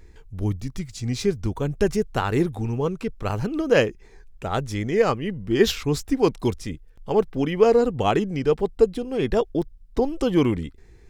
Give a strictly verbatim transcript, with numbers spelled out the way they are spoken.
বৈদ্যুতিক জিনিসের দোকানটা যে তারের গুণমানকে প্রাধান্য দেয়, তা জেনে আমি বেশ স্বস্তি বোধ করছি। আমার পরিবার আর বাড়ির নিরাপত্তার জন্য এটা অত্যন্ত জরুরি।